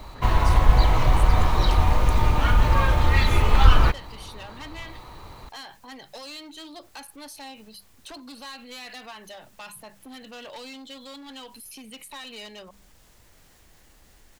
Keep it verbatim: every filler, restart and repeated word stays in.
Düşünüyorum. Hani hani oyunculuk aslında şey gibi çok güzel bir yerde bence bahsettin. Hani böyle oyunculuğun hani o fiziksel yönü var.